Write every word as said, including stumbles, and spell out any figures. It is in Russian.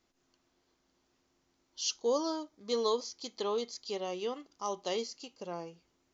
школа беловский троицкий район алтайский край